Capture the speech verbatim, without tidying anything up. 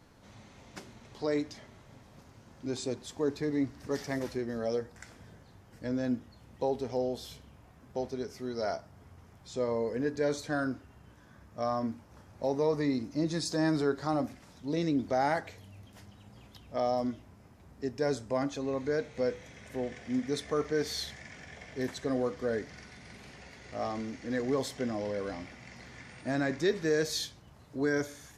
plate, this uh, square tubing, rectangle tubing rather, and then bolted holes, bolted it through that. So, and it does turn, um, although the engine stands are kind of leaning back, um, it does bunch a little bit, but for this purpose, it's going to work great. Um, and it will spin all the way around. And I did this with